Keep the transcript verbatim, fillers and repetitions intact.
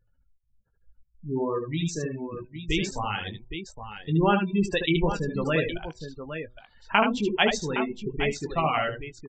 your recent baseline, baseline, and you want to use the Ableton delay effect. How would you isolate the bass guitar